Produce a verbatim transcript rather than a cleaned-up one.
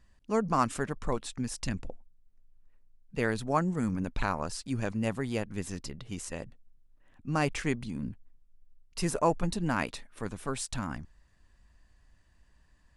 Lord Montfort approached Miss Temple. "There is one room in the palace you have never yet visited," he said. "My tribune. 'Tis open to-night for the first time."